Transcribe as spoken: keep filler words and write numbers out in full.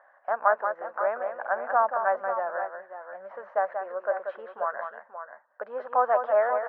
Aunt Martha was as grim and uncompromising as ever, and Missus Saxby looked like a chief mourner. But do you suppose I care?